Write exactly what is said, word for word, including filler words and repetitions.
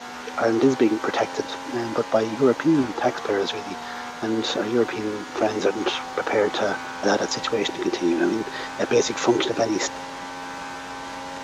Ireland is being protected, um, but by European taxpayers really, and our European friends aren't prepared to allow that situation to continue. I mean, a basic function of any